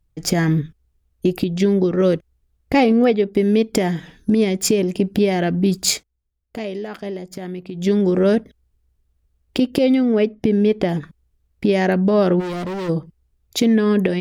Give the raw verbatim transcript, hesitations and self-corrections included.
cham. I Kijungu Road. Ka ing'wejo pi mita mia achiel gi piero abich. Ka iloke Lacham i Kijungu Road. Kikenyo ng'wej pi mita piero aboro wi ariyo. Chinodo